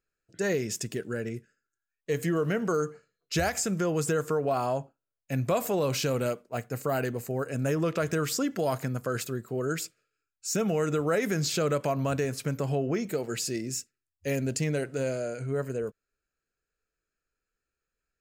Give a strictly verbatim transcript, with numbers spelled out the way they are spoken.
days to get ready. If you remember, Jacksonville was there for a while and Buffalo showed up like the Friday before and they looked like they were sleepwalking the first three quarters. Similar, the Ravens showed up on Monday and spent the whole week overseas, and the team that the whoever they were